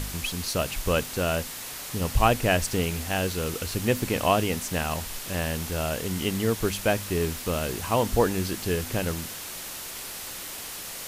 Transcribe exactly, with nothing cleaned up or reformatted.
and such, but uh, you know, podcasting has a, a significant audience now. And uh, in, in your perspective, uh, how important is it to kind of